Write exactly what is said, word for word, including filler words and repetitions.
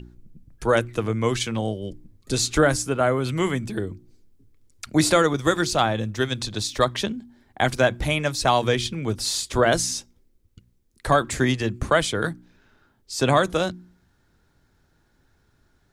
breadth of emotional distress that I was moving through. We started with Riverside and Driven to Destruction. After that, Pain of Salvation with Stress. Carp Tree did Pressure. Siddhartha